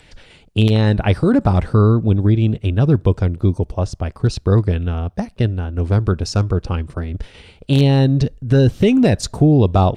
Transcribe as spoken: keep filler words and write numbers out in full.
And I heard about her when reading another book on Google Plus by Chris Brogan uh, back in uh, November, December timeframe. And the thing that's cool about